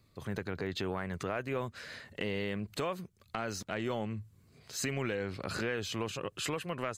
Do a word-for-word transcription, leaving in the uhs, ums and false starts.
תוכנית הכלכלית של וויינט רדיו. טוב, אז היום, שימו לב, אחרי שלוש מאות